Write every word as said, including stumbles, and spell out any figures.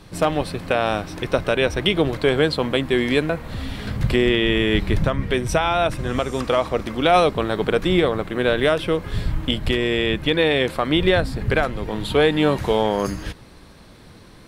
Realizamos estas, estas tareas aquí, como ustedes ven, son veinte viviendas que, que están pensadas en el marco de un trabajo articulado con la cooperativa, con la Primera del Gallo, y que tiene familias esperando, con sueños, con...